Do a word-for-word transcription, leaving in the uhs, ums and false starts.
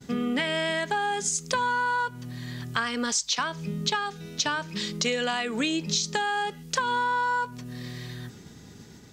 never stop. I must chuff, chuff, chuff till I reach the top.